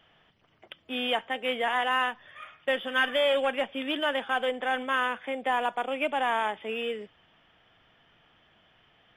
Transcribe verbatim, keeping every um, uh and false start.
y hasta que ya la personal de Guardia Civil no ha dejado entrar más gente a la parroquia para seguir